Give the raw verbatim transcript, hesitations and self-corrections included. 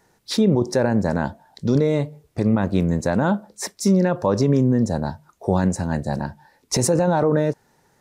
키 못 자란 자나 눈에 백막이 있는 자나 습진이나 버짐이 있는 자나 고환상한 자나 제사장 아론의